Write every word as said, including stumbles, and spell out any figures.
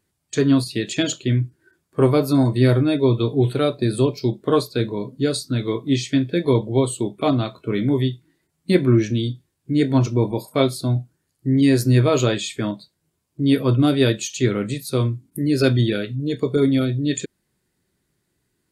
czyniąc je ciężkim, prowadzą wiernego do utraty z oczu prostego, jasnego i świętego głosu Pana, który mówi: nie bluźnij, nie bądź bałwochwalcą, nie znieważaj świąt, nie odmawiaj czci rodzicom, nie zabijaj, nie popełniaj nieczystności.